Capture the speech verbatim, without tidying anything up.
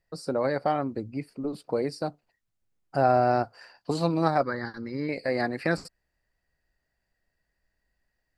بص، لو هي فعلا بتجيب فلوس كويسة، آه خصوصا ان انا هبقى يعني ايه، يعني في ناس